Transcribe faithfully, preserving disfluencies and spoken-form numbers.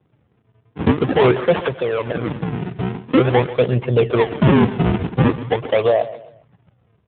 The poet Christopher remembers President Clinton to make it things like that.